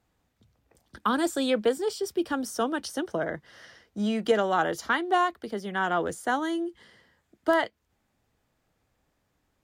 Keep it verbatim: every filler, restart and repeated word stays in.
honestly, your business just becomes so much simpler. You get a lot of time back because you're not always selling, but